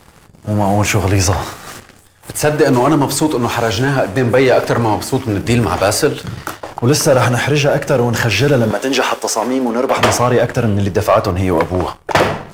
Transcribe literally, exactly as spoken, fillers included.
مو معقول شو غليظة. بتصدق انه انا مبسوط انه حرجناها قدام بيا اكثر ما مبسوط من الديل مع باسل؟ ولسه رح نحرجها اكثر ونخجلها لما تنجح التصاميم ونربح مصاري اكثر من اللي دفعتهم هي وابوها.